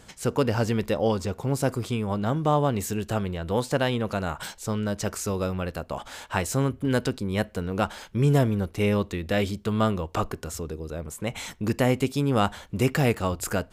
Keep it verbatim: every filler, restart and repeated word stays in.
そこで初めて、おう、じゃあこの作品をナンバーワンにするためにはどうしたらいいのかな。そんな着想が生まれたと。はい、そんな時にやったのが、南の帝王という大ヒット漫画をパクったそうでございますね。具体的には、でかい顔を使って